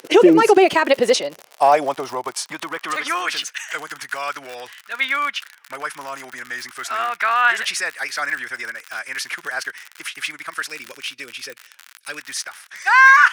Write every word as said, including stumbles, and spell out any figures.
He'll give Michael Bay a cabinet position. I want those robots. You're director of explosions. I want them to guard the wall. They'll be huge. My wife Melania will be an amazing first lady. Oh, God. Here's what she said. I saw an interview with her the other night. Uh, Anderson Cooper asked her if she, if she would become first lady, what would she do? And she said, I would do stuff. Ah!